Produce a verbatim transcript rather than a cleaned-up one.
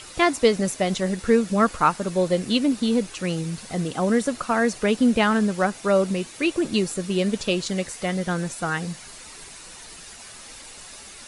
Dad's business venture had proved more profitable than even he had dreamed, and the owners of cars breaking down in the rough road made frequent use of the invitation extended on the sign.